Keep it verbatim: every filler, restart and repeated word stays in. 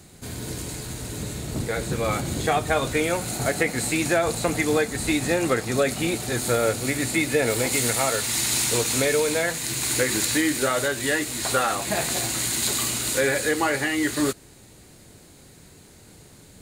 Got some uh, chopped jalapeno. I take the seeds out. Some people like the seeds in, but if you like heat, it's uh, leave the seeds in. It'll make it even hotter. A little tomato in there. Take the seeds out. That's Yankee style. they, they might hang you from the